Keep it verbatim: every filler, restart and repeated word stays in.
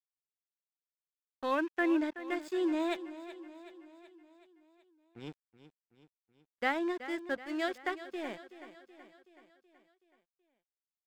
本当に懐かしいね。大学卒業したっけ？